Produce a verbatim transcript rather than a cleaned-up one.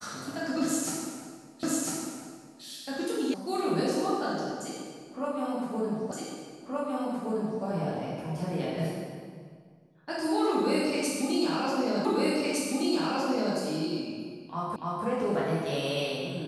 나 그거 나 그쪽 이 그거를 왜 소방관을 찾지? 그러면 그거는 누가지? 그러면 그거는 누가 해야 돼? 경찰이 해야 돼? 아 그거를 왜 개지 본인이 알아서 해야지? 왜 개지 본인이 알아서 해야지? 아, 아 그래도 만약에